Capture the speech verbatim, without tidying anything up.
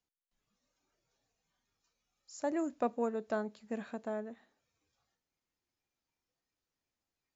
салют по полю танки грохотали